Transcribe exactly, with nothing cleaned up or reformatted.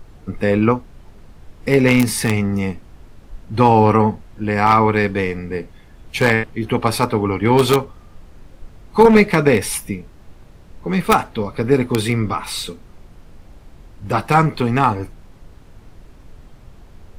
mantello e le insegne d'oro, le auree bende, cioè il tuo passato glorioso. Come cadesti? Come hai fatto a cadere così in basso, da tanto in alto?